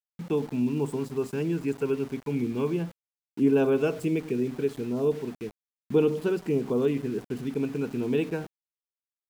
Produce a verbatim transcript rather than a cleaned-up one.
como unos once, doce años, y esta vez me fui con mi novia, y la verdad sí me quedé impresionado porque, bueno, tú sabes que en Ecuador y específicamente en Latinoamérica